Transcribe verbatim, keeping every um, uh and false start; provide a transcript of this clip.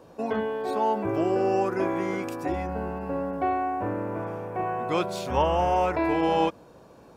Som vårvikt in, Guds svar på